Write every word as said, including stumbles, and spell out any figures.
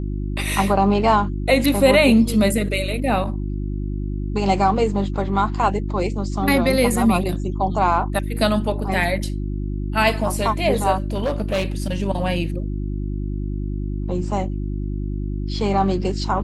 Agora, amiga, É eu vou ter que diferente, ir. mas é bem legal. Bem legal mesmo, a gente pode marcar depois no São Ai, João, no beleza, Carnaval, a amiga. gente se encontrar. Tá ficando um pouco Mas tarde. Ai, com tá tarde já. certeza. Tô louca pra ir pro São João aí, viu? Pois é. Cheiro, amiga. Tchau.